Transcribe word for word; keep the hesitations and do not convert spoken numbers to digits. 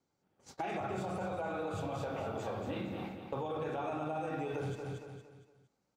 काही भारतीय संस्थाको कारणले समस्या भएको छ भने तपाईहरुले जान्दा नजान्दै निर्देश